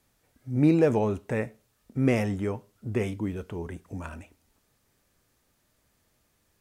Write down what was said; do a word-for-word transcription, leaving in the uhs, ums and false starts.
mille volte meglio dei guidatori umani.